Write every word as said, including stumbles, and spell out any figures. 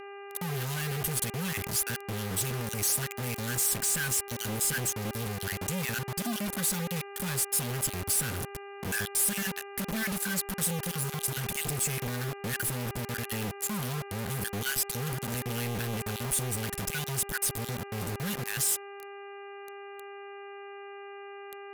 While in interesting ways that were legitimately slightly less successful than the central model idea, didn't offer so many twists on its own setup. That said, compared to first-person puzzles like Antechamber, Manifold Board, and Fall, or even less deliberately mind-bending options like the Talos Principle or the Witness,